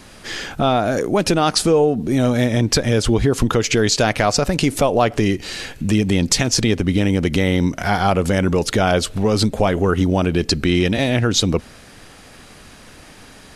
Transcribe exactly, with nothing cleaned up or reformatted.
Uh, went to Knoxville, you know, and, and t- as we'll hear from Coach Jerry Stackhouse, I think he felt like the, the the intensity at the beginning of the game out of Vanderbilt's guys wasn't quite where he wanted it to be, and, and heard some of the